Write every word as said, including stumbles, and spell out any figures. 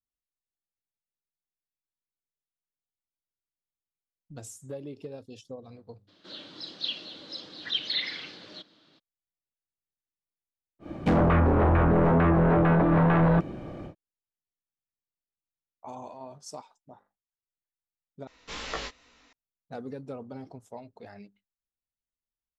بس ده ليه كده في الشغل عندكم؟ اه اه، صح صح. لا لا، بجد ربنا يكون في عونكم يعني.